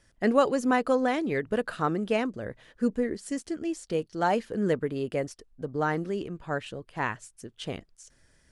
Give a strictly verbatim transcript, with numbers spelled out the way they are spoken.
And what was Michael Lanyard but a common gambler who persistently staked life and liberty against the blindly impartial casts of chance?